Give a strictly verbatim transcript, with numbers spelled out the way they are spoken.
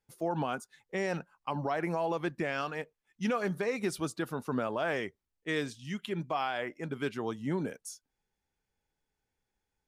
four months, and I'm writing all of it down. And, you know, in Vegas, what's different from L A is you can buy individual units.